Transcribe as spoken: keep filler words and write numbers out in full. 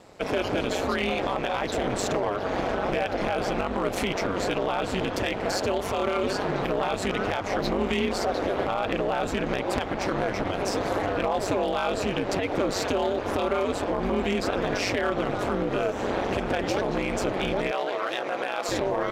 That is free on the iTunes Store that has a number of features. It allows you to take still photos, it allows you to capture movies, uh, it allows you to make temperature measurements. It also allows you to take those still photos or movies and then share them through the conventional means of email or M M S or